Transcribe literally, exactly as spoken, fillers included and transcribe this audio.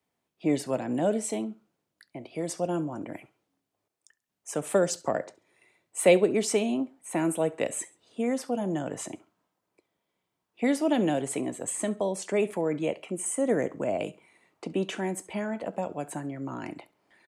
Here's what I'm noticing, and here's what I'm wondering. So first part, say what you're seeing sounds like this. Here's what I'm noticing. Here's what I'm noticing is a simple, straightforward, yet considerate way to be transparent about what's on your mind.